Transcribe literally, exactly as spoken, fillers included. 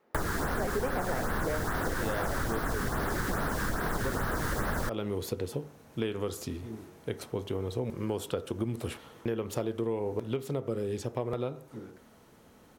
ቀለም የወሰደ ሰው ለዩኒቨርሲቲ ኤክስፖዝድ የሆነ ሰው መወስዳቸው ግምቶች እኔ ለምሳሌ ድሮ ልብስ ነበር የሰፋ ምናላል